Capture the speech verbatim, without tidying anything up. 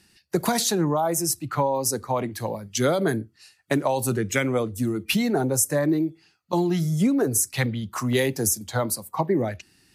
The question arises because, according to our German and also the general European understanding, only humans can be creators in terms of copyright.